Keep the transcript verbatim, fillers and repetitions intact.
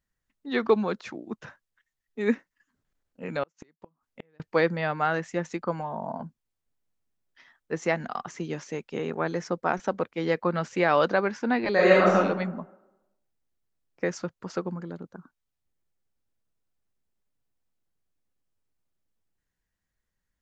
Yo como chuta. Y, de- y no, sí, po. Y después mi mamá decía así como, decía, no, sí, yo sé que igual eso pasa porque ella conocía a otra persona que le había pasado lo mismo, que su esposo como que la rotaba.